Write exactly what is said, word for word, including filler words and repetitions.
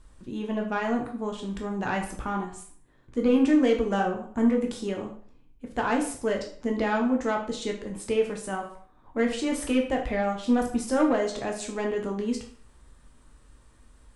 even of violent convulsion throwing the ice upon us. The danger lay below, under the keel. If the ice split, then down would drop the ship and stave herself, or if she escaped that peril, she must be so wedged as to render the least